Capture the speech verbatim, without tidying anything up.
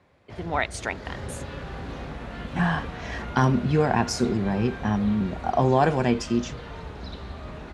the more it strengthens. Yeah, um, you are absolutely right. Um, a lot of what I teach